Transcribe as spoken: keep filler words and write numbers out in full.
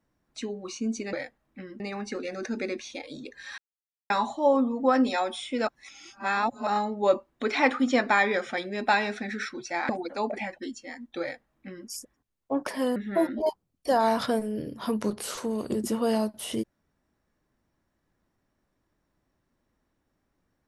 就五星级的，嗯，那种酒店都特别的便宜。然后如果你要去的话，嗯，我不太推荐八月份，因为八月份是暑假，我都不太推荐。对，嗯 OK，嗯哼，起来很很不错，有机会要去。